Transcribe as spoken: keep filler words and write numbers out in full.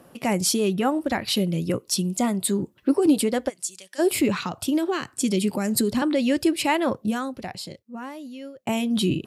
感谢 Young Production 的友情赞助。如果你觉得本集的歌曲好听的话，记得去关注他们的 YouTube channel Young Production Y U N G